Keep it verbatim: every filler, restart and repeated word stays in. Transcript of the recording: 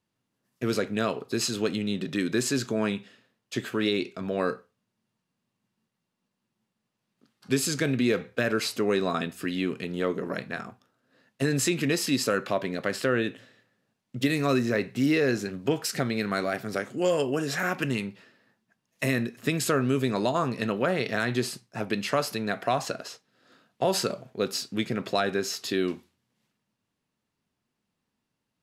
it was like, no, this is what you need to do. This is going to create a more, this is going to be a better storyline for you in yoga right now. And then synchronicity started popping up. I started getting all these ideas and books coming into my life. I was like, whoa, what is happening? And things started moving along in a way. And I just have been trusting that process. Also, let's, we can apply this to